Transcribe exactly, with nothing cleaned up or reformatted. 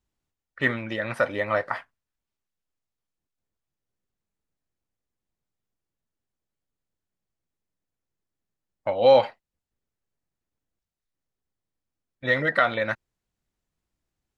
พิมพ์เลี้ยงสัตว์เลี้ยงอะไรปะโอ้เลี้ยงด้วยกันเลยนะ